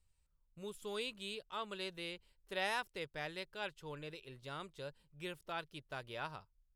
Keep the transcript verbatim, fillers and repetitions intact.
मुसौई गी हमले दे त्रै हफ्ते पैह्‌लें घर छोड़ने दे इल्जाम च गिरफ्तार कीता गेआ हा।